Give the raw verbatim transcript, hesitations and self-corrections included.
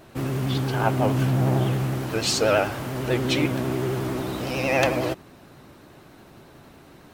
top of this uh, big Jeep, and